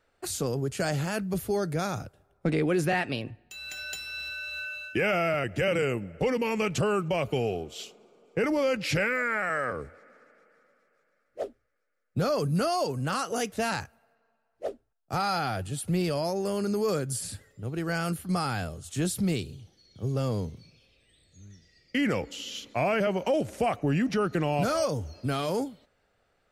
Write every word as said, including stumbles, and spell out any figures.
vessel which I had before God. Okay, what does that mean? Yeah, get him. Put him on the turnbuckles. Hit him with a chair. No, no, not like that. Ah, just me all alone in the woods. Nobody around for miles. Just me, alone. Enos, I have... A, oh, fuck, were you jerking off? No, no.